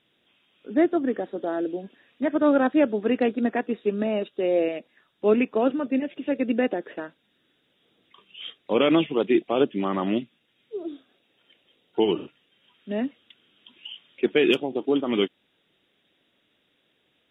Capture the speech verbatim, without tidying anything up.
Δεν το βρήκα αυτό το άλμπουμ. Μια φωτογραφία που βρήκα εκεί με κάτι σημαίες και πολύ κόσμο, την έσκυσα και την πέταξα. Ωραία, να σου πω κάτι. Πάρε τη μάνα μου. Πώς. Ναι. Και έχω τα κόλλητα με το